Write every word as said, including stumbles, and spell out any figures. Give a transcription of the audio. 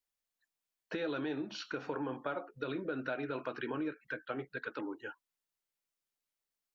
Té elements que formen part de l'Inventari del Patrimoni Arquitectònic de Catalunya.